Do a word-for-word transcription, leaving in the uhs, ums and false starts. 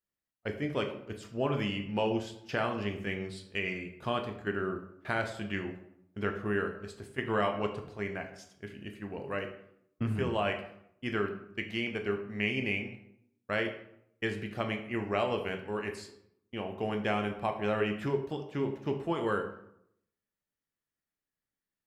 I think like it's one of the most challenging things a content creator has to do in their career is to figure out what to play next, if if you will, right? Mm-hmm. I feel like either the game that they're maining, right, is becoming irrelevant, or it's, you know, going down in popularity to a to a, to a point where